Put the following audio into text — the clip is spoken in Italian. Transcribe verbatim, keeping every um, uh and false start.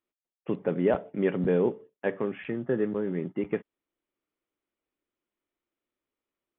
Tuttavia, Mirbeau è cosciente dei movimenti che